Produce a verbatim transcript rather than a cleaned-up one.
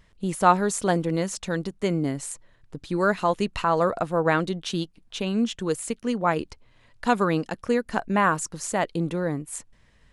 He saw her slenderness turn to thinness. The pure, healthy pallor of her rounded cheek changed to a sickly white, covering a clear-cut mask of set endurance.